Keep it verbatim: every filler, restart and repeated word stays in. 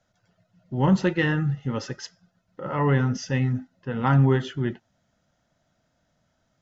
Once again, he was experiencing the language with